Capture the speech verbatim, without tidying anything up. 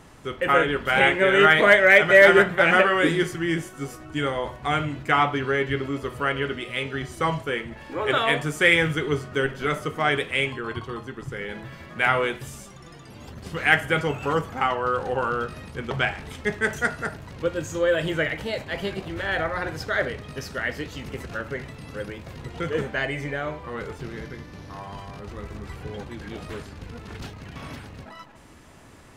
the part of your back. Right, point right I, there. I, I, I remember when it used to be this, you know, ungodly rage. You had to lose a friend. You had to be angry something. Well, and, no. and to Saiyans, it was their justified anger towards Super Saiyan. Now it's accidental birth power or in the back. But it's the way that he's like, I can't, I can't get you mad. I don't know how to describe it. Describes it. She gets it perfectly. Really? Is it that easy now? Oh wait, let's see if we get anything. Oh, this one is full. He's useless.